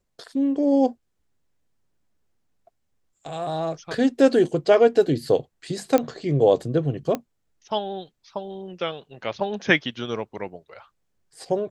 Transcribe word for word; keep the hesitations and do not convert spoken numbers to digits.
큰 거, 아, 사- 클 때도 있고 작을 때도 있어. 비슷한 크기인 것 같은데 보니까. 성, 성장, 그러니까 성체 기준으로 물어본 거야.